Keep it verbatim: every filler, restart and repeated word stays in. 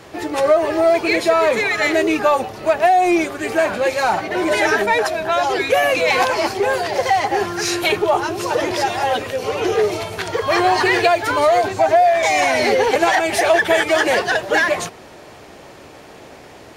Tomorrow, and where are you going to go? And then you go, well, hey, with his legs like that. You see the photo of Arthur? Yeah, yeah, yeah. We're all going to go tomorrow, well, hey. And that makes it okay, doesn't it?